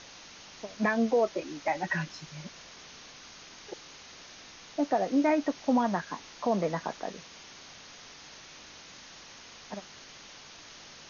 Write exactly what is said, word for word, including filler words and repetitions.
何号店みたいな感じで。だから意外と混まなかった、混んでなかったです。